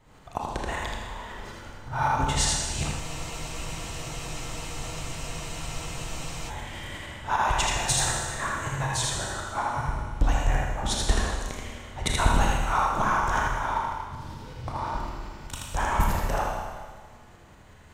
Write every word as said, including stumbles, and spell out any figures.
Oh benar, aku just diam. Uh, check that server. I'm in that server. Uh, play there most of the time. I do not play. Oh wow, that, uh, uh, that often though.